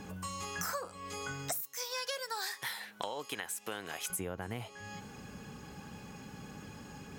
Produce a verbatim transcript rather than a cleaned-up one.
すくい上げるの。大きなスプーンが必要だね。